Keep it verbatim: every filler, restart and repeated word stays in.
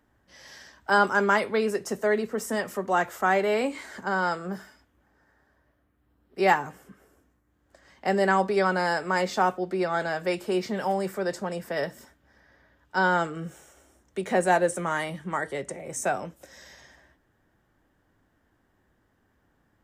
Um, I might raise it to thirty percent for Black Friday. Um, yeah. And then I'll be on a, my shop will be on a vacation only for the twenty-fifth. Um, because that is my market day. So